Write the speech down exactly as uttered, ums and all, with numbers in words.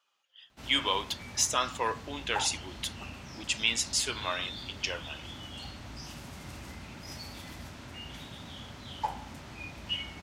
U-boat stands for Unterseeboot, which means submarine in German.